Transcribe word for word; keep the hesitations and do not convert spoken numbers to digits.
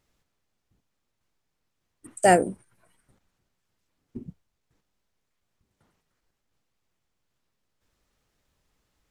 Está bien.